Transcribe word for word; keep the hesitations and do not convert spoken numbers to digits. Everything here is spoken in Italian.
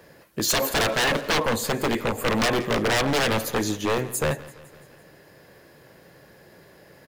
Il software aperto consente di conformare i programmi alle nostre esigenze